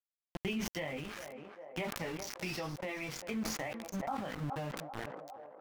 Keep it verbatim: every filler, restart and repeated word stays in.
These days, geckos feed on various insects and other invertebrates.